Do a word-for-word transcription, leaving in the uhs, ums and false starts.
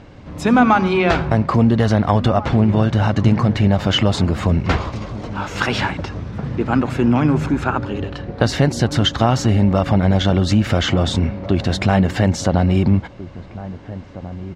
Zimmermann hier. Ein Kunde, der sein Auto abholen wollte, hatte den Container verschlossen gefunden. Ach, Frechheit. Wir waren doch für neun Uhr früh verabredet. Das Fenster zur Straße hin war von einer Jalousie verschlossen. Durch das kleine Fenster daneben